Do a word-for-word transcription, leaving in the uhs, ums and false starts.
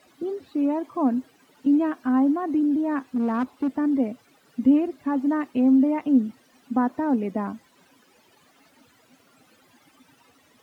ᱤᱧ ᱥᱮᱭᱟᱨ ᱠᱷᱚᱱ ᱤᱧᱟᱹᱜ ᱟᱭᱢᱟ ᱫᱤᱱ ᱨᱮᱭᱟᱜ ᱞᱟᱵᱷ ᱪᱮᱛᱟᱱ ᱨᱮ ᱰᱷᱮᱨ ᱠᱷᱟᱡᱽᱱᱟ ᱮᱢ ᱨᱮᱭᱟᱜ ᱤᱧ ᱵᱟᱛᱟᱣ ᱞᱮᱫᱟ᱾